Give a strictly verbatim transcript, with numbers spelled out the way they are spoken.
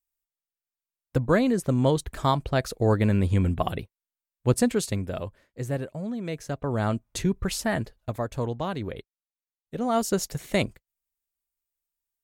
The brain is the most complex organ in the human body. What's interesting, though, is that it only makes up around two percent of our total body weight. It allows us to think.